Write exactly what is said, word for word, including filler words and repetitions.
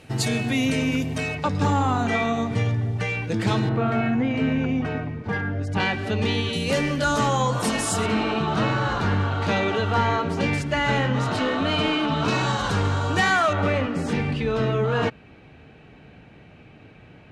To be a part of the company. It's time for me and all to see coat of arms that stands to me. No insecurity.